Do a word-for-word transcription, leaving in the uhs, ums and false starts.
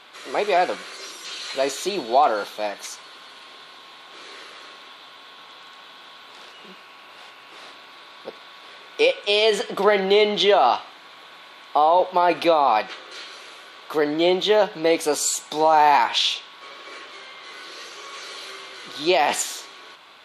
It might be out of... Because I see water effects. But it is Greninja! Oh my god. Greninja makes a splash. Yes!